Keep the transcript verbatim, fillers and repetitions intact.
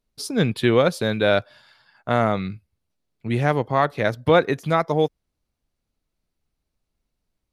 listening to us, and uh, um, we have a podcast, but it's not the whole